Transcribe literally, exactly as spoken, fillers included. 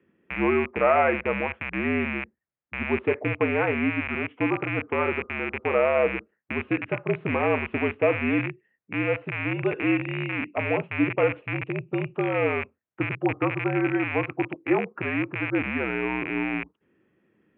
Joel traz da morte dele, de você acompanhar ele durante toda a trajetória da primeira temporada, de você se aproximar, você gostar dele, e na segunda, ele, a morte dele parece que não tem tanta, tanta importância, tanta relevância quanto eu creio que deveria, né? Eu, eu